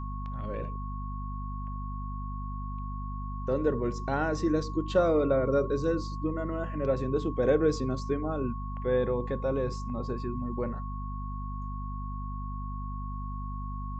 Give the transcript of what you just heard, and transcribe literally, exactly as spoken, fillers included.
A ver. Thunderbolts. Ah, sí la he escuchado, la verdad. Esa es de una nueva generación de superhéroes, si no estoy mal. Pero ¿qué tal es? No sé si es muy buena.